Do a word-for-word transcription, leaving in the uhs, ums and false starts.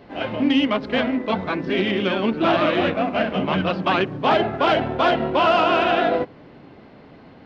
Niemand kennt doch an Seele und Leib, Mann, das Weib, Weib, Weib, Weib, Weib.